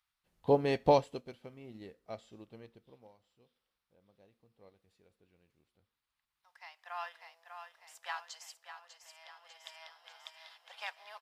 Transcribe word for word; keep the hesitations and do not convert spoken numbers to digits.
Come posto per famiglie assolutamente promosso, eh, magari controlla che sia la stagione giusta. Ok, però, okay, però spiagge, spiagge, spiagge, perché mio,